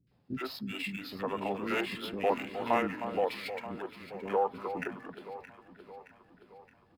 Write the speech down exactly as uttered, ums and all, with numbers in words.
This species have an audacious body highly flushed with dark pigment.